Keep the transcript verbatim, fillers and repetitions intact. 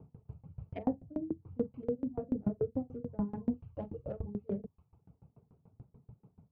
Erstens, wir pflegen heute in Europa zu sagen, das ist europäisch.